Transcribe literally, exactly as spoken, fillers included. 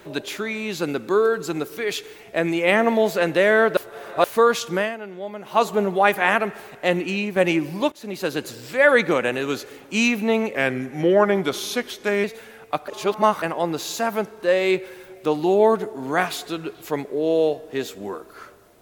the trees and the birds and the fish and the animals, and there the first man and woman, husband and wife, Adam and Eve, and he looks and he says, it's very good. And it was evening and morning, the six days, and on the seventh day, the Lord rested from all his work.